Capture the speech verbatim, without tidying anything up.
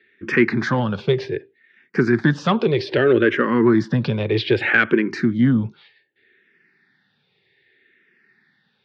take control and to fix it. Because if it's something external that you're always thinking that it's just happening to you,